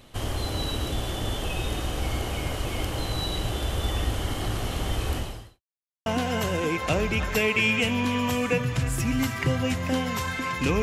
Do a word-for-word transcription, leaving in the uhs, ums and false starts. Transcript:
அடிக்கடி என்னுடன் சிலிர்க்க வைத்தாய்.